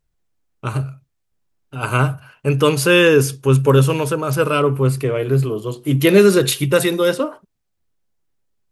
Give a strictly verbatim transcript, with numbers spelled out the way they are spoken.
Ajá. Ajá. Entonces, pues por eso no se me hace raro, pues, que bailes los dos. ¿Y tienes desde chiquita haciendo eso?